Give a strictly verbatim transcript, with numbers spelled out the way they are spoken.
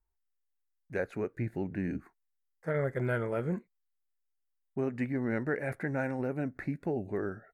That's what people do. Kind of like a nine eleven? Well, do you remember after nine eleven, people were